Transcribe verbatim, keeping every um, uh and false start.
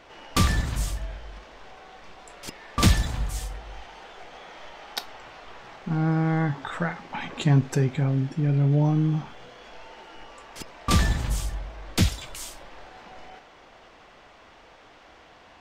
Uh, crap, I can't take out the other one.